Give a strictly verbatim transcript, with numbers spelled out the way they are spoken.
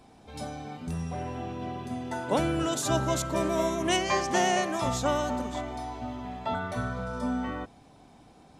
Con los ojos comunes de nosotros